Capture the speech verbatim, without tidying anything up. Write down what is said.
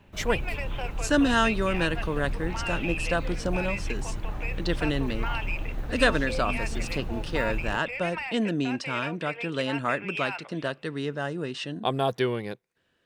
Shrink. Somehow your medical records got mixed up with someone else's, a different inmate. The governor's office is taking care of that, but in the meantime, Doctor Leonhardt would like to conduct a reevaluation. I'm not doing it.